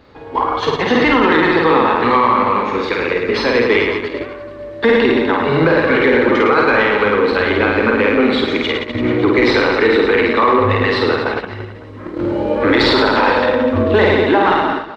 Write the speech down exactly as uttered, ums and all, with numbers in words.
Ma so, e perché non lo rimette con la mano? No, non funzionerebbe, sarebbe inutile. Perché no? Beh, perché la cucciolata è numerosa e il latte materno è insufficiente. Dunque sarà preso per il collo e messo da parte. Messo da parte? Lei, la mamma?